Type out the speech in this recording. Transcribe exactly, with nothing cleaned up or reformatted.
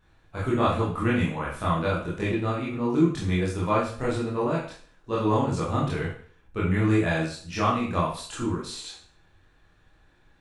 I could not help grinning when I found out that they did not even allude to me as the vice president-elect, let alone as a hunter, but merely as Johnny Goff's tourist.